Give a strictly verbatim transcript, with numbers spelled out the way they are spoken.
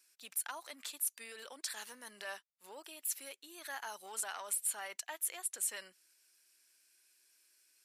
Gibt's auch in Kitzbühel und Travemünde. Wo geht's für Ihre Arosa-Auszeit als erstes hin?